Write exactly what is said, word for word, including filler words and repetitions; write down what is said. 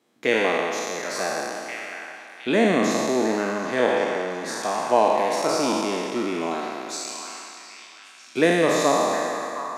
Kellarosteita sävyjä. Lennossa kuuluminen on helppo tunnistaa valkeista siipien tyvilainoista. Lennossa